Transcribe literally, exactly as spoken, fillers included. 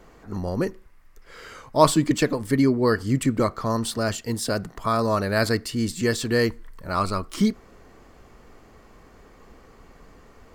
in a moment. Also, you can check out video work, youtube.com slash inside the pylon. And as I teased yesterday, and as I'll keep